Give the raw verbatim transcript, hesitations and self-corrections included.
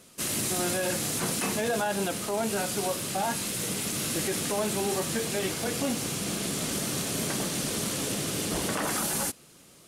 So the, now that I'm adding the prawns, I have to work fast because prawns will overcook very quickly.